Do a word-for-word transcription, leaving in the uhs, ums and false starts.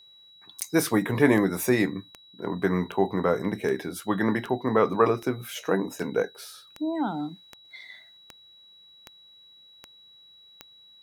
This week, continuing with the theme that we've been talking about indicators, we're going to be talking about the relative strength index. Yeah.